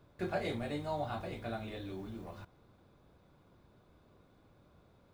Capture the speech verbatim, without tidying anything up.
คือพระเอกไม่ได้โง่ฮะพระเอกกำลังเรียนรู้อยู่อะครับ